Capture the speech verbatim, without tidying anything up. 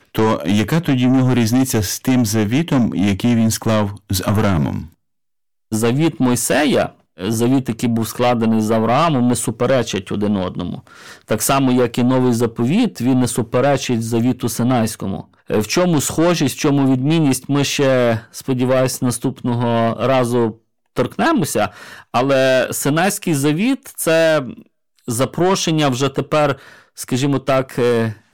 То яка тоді в нього різниця з тим завітом, який він склав з Авраамом? Завіт Мойсея, завіт, який був складений з Авраамом, не суперечить один одному. Так само, як і новий заповіт, він не суперечить завіту Синайському. В чому схожість, в чому відмінність, ми ще, сподіваюся, наступного разу торкнемося, але Синайський завіт – це запрошення вже тепер, скажімо так,